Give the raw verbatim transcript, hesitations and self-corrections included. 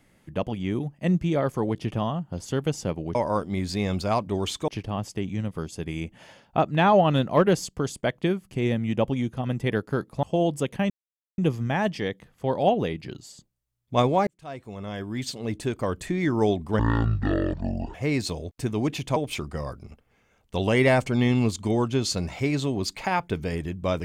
W, N P R for Wichita, a service of Wichita Art Museum's outdoor school, Wichita State University. Up now on An Artist's Perspective, K M U W commentator Kurt Klein holds a kind of magic for all ages. My wife Tycho and I recently took our two-year-old granddaughter Hazel to the Wichita Sculpture Garden. The late afternoon was gorgeous, and Hazel was captivated by the